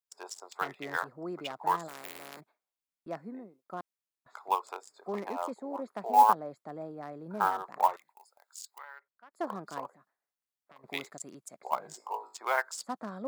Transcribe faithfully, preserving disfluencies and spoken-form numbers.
distance right here, which of course ja hymyili closest to kun yksi suurista hiutaleista leijaili nenän päällä. Katsohan Kaisa, hän kuiskasi itsekseen. Sataa